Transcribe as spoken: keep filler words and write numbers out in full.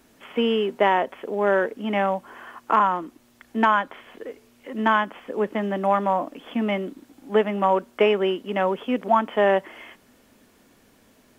see that were, you know, um, not not within the normal human living mode daily, you know, he'd want to